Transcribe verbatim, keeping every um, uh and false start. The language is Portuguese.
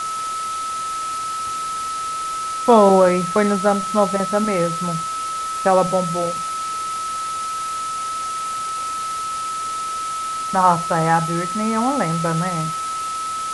Foi, foi nos anos noventa mesmo que ela bombou. Nossa, é, a Britney é uma lenda, né?